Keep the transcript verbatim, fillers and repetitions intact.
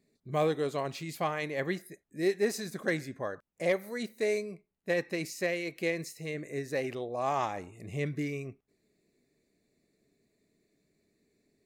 Mother goes on, she's fine. Everything. This is the crazy part. Everything that they say against him is a lie. And him being